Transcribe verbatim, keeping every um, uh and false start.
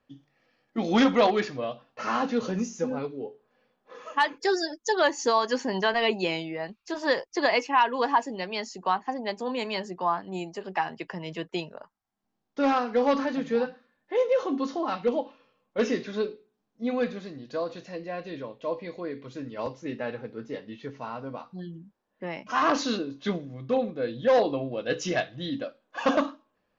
我也不知道为什么，他就很喜欢我。他就是这个时候，就是你知道那个演员，就是这个 H R， 如果他是你的面试官，他是你的终面面试官，你这个感觉肯定就定了。对啊，然后他就觉得，哎，你很不错啊。然后，而且就是因为就是你知道去参加这种招聘会，不是你要自己带着很多简历去发，对吧？嗯，对。他是主动的要了我的简历的。